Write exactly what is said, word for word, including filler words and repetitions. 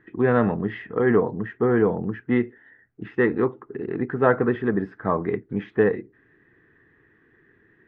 uyanamamış, öyle olmuş, böyle olmuş. Bir işte yok bir kız arkadaşıyla birisi kavga etmiş de